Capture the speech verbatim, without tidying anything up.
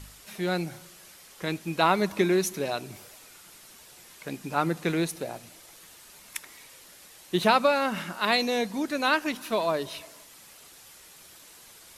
führen, könnten damit gelöst werden. Könnten damit gelöst werden. Ich habe eine gute Nachricht für euch.